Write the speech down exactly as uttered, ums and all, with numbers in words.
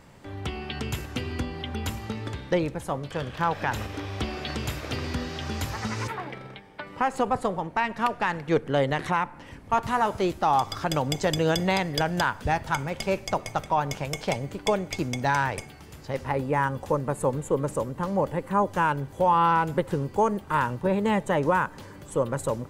ตีผสมจนเข้ากันผสมผสมของแป้งเข้ากันหยุดเลยนะครับเพราะถ้าเราตีต่อขนมจะเนื้อแน่นแล้วหนักและทำให้เค้กตกตะกอนแข็งๆที่ก้นพิมพ์ได้ใช้พายยางคนผสมส่วนผสมทั้งหมดให้เข้ากันควานไปถึงก้นอ่างเพื่อให้แน่ใจว่าส่วนผสม